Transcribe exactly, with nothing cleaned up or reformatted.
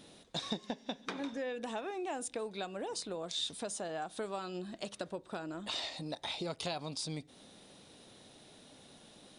Men du, det här var en ganska oglamorös loge, för att säga, för att vara en äkta popstjärna. Nej, jag kräver inte så mycket.